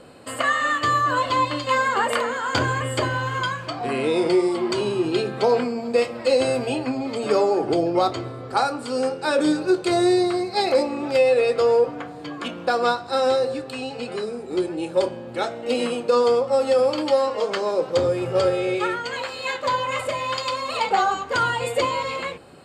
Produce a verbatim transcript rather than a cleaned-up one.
数あるけれど北は雪国北海道よほいほい